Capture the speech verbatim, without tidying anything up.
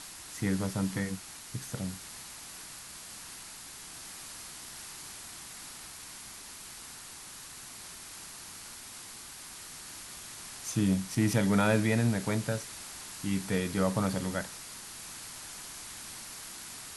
Sí, es bastante extraño. Sí, sí, si alguna vez vienes me cuentas y te llevo a conocer lugares.